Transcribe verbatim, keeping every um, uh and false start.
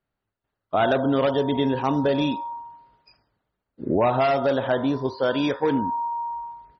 قال ابن رجب الحنبلي: وهذا الحديث صريح